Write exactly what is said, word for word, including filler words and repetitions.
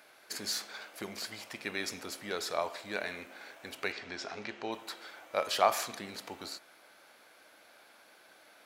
Es ist für uns wichtig gewesen, dass wir also auch hier ein entsprechendes Angebot schaffen. Die Innsbrucker